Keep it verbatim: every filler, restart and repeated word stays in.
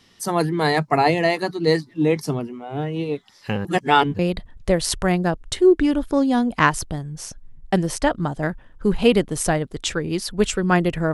समझ में आया, पढ़ाई अढ़ाई का तो लेट समझ में आया ये। There sprang up two beautiful young aspens, and the stepmother, who hated the sight of the trees, which reminded her